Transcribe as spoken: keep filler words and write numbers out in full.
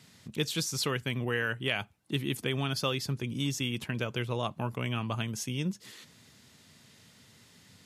It's just the sort of thing where, yeah, if, if they want to sell you something easy, it turns out there's a lot more going on behind the scenes.